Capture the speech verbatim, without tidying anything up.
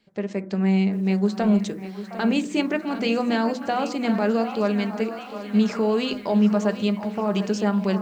Perfecto, me, me gusta mucho. A mí siempre, como te digo, me ha gustado, sin embargo, actualmente mi hobby o mi pasatiempo favorito se han vuelto